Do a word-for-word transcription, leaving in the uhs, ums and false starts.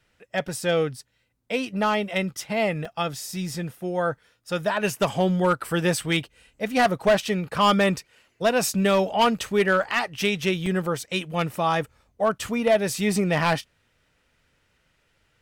episodes eight, nine, and ten of season four. So that is the homework for this week. If you have a question, comment, let us know on Twitter at J J Universe eight one five or tweet at us using the hashtag